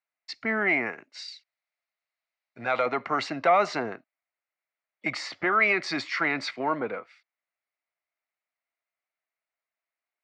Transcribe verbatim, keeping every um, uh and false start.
experience. And that other person doesn't. Experience is transformative.